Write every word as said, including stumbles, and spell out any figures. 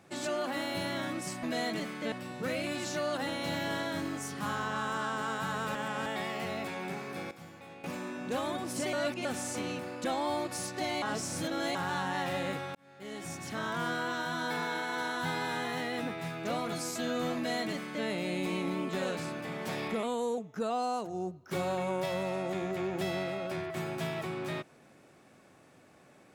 Raise your hands, men at the, raise your hands high. Don't take a seat, don't stay aside. It's time. Don't assume anything, just go, go, go.